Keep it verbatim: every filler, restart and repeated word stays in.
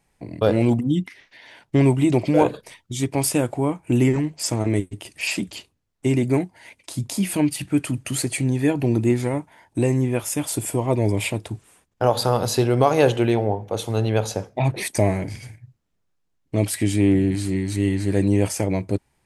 On, Ouais, on oublie, on oublie. Donc moi, ouais, j'ai pensé à quoi? Léon, c'est un mec chic, élégant, qui kiffe un petit peu tout, tout cet univers. Donc déjà, l'anniversaire se fera dans un château. alors c'est un- c'est le mariage de Léon, hein, pas son anniversaire. Ah putain, non parce que j'ai j'ai j'ai j'ai l'anniversaire d'un pote.